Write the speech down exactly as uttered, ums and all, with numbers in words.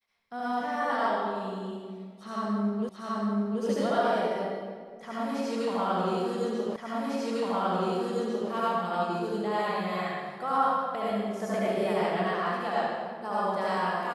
เออถ้าเรามีความรู้ความรู้สึกว่าเราอยากจะทำให้ชีวิตของเราดีขึ้นทำให้ชีวิตของเราดีขึ้นสุขภาพของเราดีขึ้นได้เนี่ยก็เป็นสเต็ปใหญ่ๆนะคะที่แบบเราจะ